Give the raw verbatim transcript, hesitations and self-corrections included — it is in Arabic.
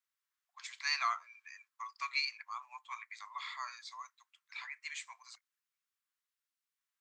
وكنتش بتلاقي الع... ال- البلطجي اللي معاه المطوه اللي بيطلعها سواق التوك توك. الحاجات دي مش موجوده زي